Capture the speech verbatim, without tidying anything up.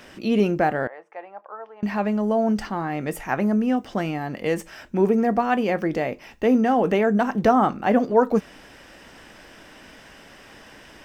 eating better, is getting up early and having alone time, is having a meal plan, is moving their body every day. They know they are not dumb. I don't work with